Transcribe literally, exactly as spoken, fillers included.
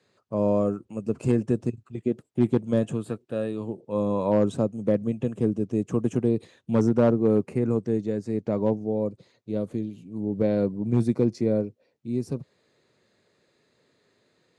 और मतलब खेलते थे, क्रिकेट क्रिकेट मैच हो सकता है हो, अ, और साथ में बैडमिंटन खेलते थे। छोटे छोटे मज़ेदार अ, खेल होते हैं जैसे टग ऑफ वॉर या फिर वो म्यूजिकल चेयर, ये सब।